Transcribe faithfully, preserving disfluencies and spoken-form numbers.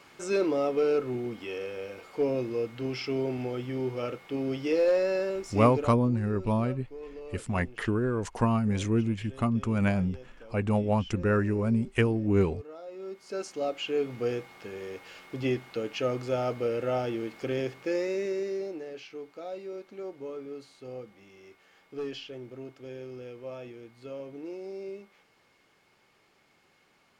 Зима вирує, холод душу мою гартує. Well, Cullen, he replied, if my career of crime is really to come to an end, I don't want to bear you any ill will. Слабших бити, в діточок забирають крихти, не шукають любов'ю собі, лишень бруд виливають зовні.